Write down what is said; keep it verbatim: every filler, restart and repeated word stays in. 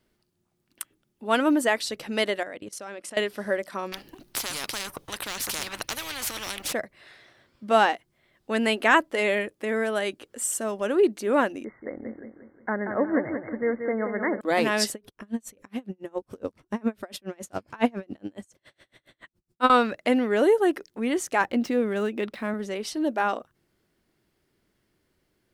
One of them is actually committed already, so I'm excited for her to come to yeah, play lacrosse with me. But the other one is a little unsure. But when they got there, they were like, so what do we do on these things? On an overnight, because they were staying overnight. Right. And I was like, honestly, I have no clue. I'm a freshman myself. I haven't done this. Um, and really, like, we just got into a really good conversation about